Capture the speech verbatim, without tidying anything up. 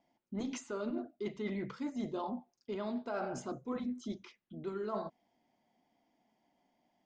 Nixon est élu président et entame sa politique de l'an.